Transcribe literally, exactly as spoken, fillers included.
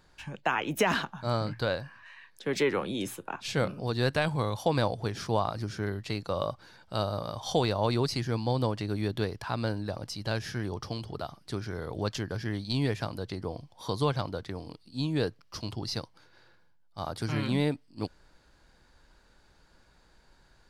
打一架。嗯，对，就是这种意思吧。是，嗯、我觉得待会儿后面我会说啊，就是这个呃后摇，尤其是 Mono 这个乐队，他们两个吉他是有冲突的，就是我指的是音乐上的这种合作上的这种音乐冲突性啊，就是因为。嗯